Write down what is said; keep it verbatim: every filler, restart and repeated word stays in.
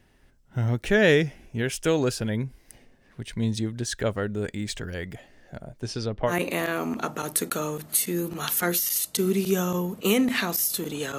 Okay, you're still listening, which means you've discovered the Easter egg. Uh, this is a part. I am about to go to my first studio, in-house studio,